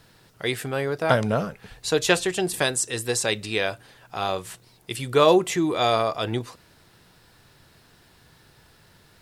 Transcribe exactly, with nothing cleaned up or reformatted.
Are you familiar with that? I'm not. So Chesterton's fence is this idea of if you go to a, a new